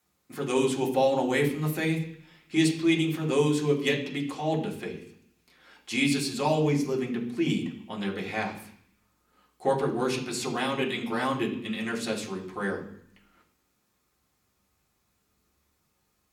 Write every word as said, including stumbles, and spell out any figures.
For those who have fallen away from the faith, he is pleading for those who have yet to be called to faith. Jesus is always living to plead on their behalf. Corporate worship is surrounded and grounded in intercessory prayer.